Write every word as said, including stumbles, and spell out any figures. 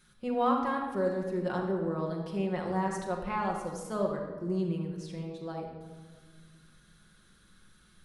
He walked on further through the underworld and came at last to a palace of silver, gleaming in the strange light.